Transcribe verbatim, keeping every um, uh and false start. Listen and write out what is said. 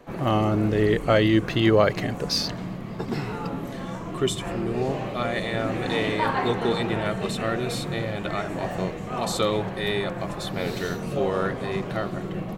on the I U P U I campus. Christopher Newell. I am a local Indianapolis artist, and I'm also a office manager for a chiropractor.